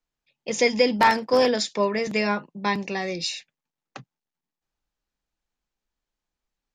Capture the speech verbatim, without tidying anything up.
Es el del Banco de los Pobres de Bangladesh.